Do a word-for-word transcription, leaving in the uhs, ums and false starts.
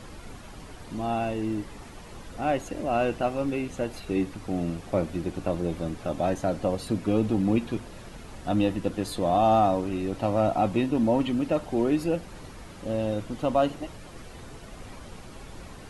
Mas, ai, sei lá, eu tava meio insatisfeito com, com a vida que eu tava levando no trabalho, sabe? Tava sugando muito a minha vida pessoal e eu tava abrindo mão de muita coisa, é, pro trabalho.